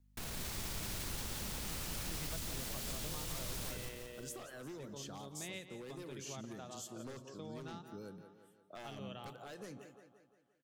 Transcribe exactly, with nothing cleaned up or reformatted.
Secondo me, per quanto riguarda l'altra persona, allora